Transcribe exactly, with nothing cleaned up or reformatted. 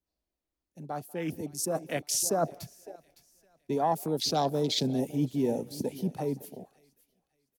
and by faith accept the offer of salvation that he gives, that he paid for.